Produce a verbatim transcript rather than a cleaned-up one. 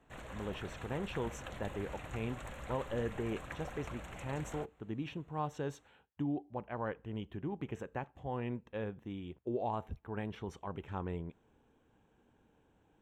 malicious credentials that they obtained, well, uh, they just basically cancel the deletion process, do whatever they need to do, because at that point, uh, the OAuth credentials are becoming